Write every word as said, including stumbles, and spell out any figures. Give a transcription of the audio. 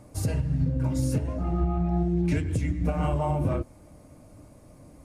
C'est quand c'est que tu pars en vacances.